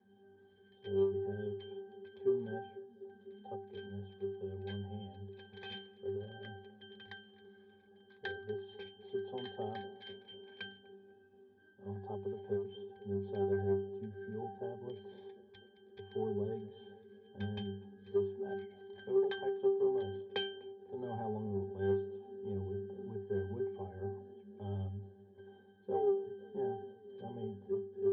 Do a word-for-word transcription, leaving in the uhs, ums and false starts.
So we have two mesh pumpkins with uh, one hand, but uh, yeah, this sits on top, on top of the post. And inside I have two fuel tablets, four legs, and this mesh. So it packs up real nice. Don't know how long it will last, you know, with with the wood fire. Um, so yeah, I mean. It, it,